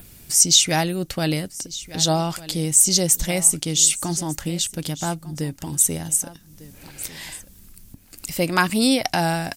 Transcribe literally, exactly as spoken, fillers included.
Si je suis allée aux toilettes, si genre allée, que si je stresse et que je suis concentrée, je suis pas capable de penser à ça. Fait que Marie, euh,